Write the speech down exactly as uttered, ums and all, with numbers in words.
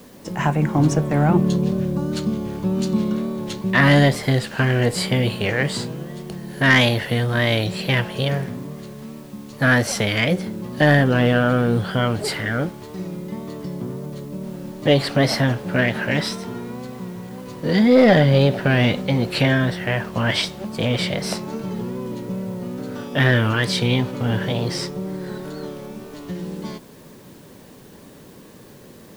having homes of their own. I lived in this apartment two years. I feel like happier. Not sad. In my own hometown. Makes myself breakfast. I put in the counter, wash dishes. And watching movies.